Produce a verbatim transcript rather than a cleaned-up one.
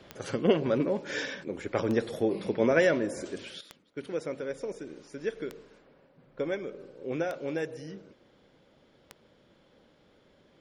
Vraiment, maintenant, donc je ne vais pas revenir trop, trop en arrière, mais ce que je trouve assez intéressant, c'est, c'est de dire que, quand même, on a, on a dit,